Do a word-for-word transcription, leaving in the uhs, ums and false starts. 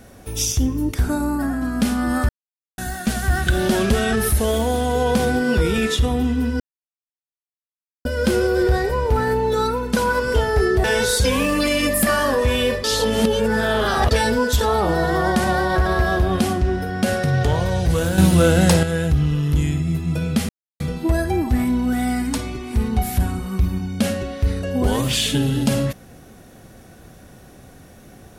心痛。无论风雨中，无论网络多冰冷，心里早已是那人中。我问问雨，我问问风，我是